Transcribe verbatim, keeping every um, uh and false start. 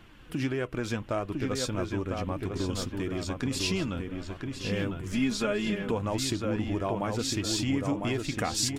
de lei apresentado pela senadora de Mato Grosso, Tereza Cristina, é, visa aí tornar o seguro rural mais acessível e eficaz.